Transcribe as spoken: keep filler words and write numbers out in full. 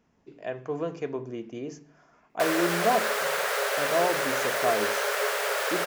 and proven capabilities, I would not at all be surprised if